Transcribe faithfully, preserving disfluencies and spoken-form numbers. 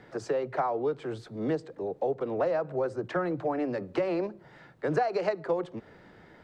To say Kyle Witzer's missed open layup was the turning point in the game. Gonzaga head coach